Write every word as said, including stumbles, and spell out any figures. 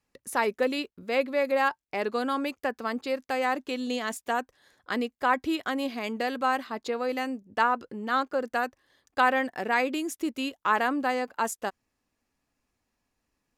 सायकली वेगवेगळ्या एर्गोनॉमिक तत्वांचेर तयार केल्लीं आसतात आनी काठी आनी हँडलबार हाचे वयल्यान दाब ना करतात कारण रायडिंग स्थिती आरामदायक आसता.